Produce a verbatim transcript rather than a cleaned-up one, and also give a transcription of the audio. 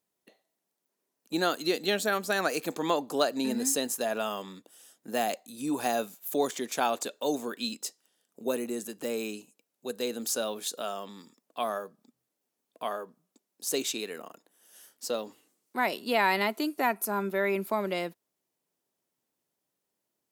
You know, you, you understand what I'm saying? Like, it can promote gluttony mm-hmm. in the sense that um that you have forced your child to overeat what it is that they what they themselves um are are satiated on. So right, yeah, and I think that's um very informative.